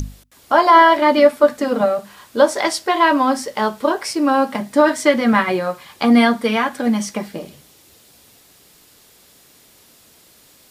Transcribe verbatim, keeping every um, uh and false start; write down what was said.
Hola Radio Futuro, los esperamos el próximo catorce de mayo en el Teatro Nescafé.